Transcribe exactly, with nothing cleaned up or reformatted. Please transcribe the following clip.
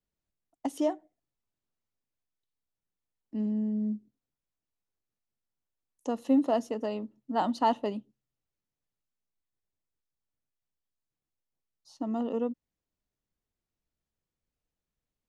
آسيا. مم. طب فين في آسيا؟ طيب لا مش عارفة دي. شمال أوروبا.